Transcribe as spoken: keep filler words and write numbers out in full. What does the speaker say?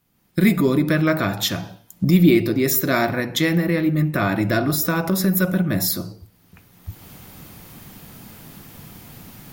Rigori per la caccia: divieto di estrarre generi alimentari dallo Stato senza permesso.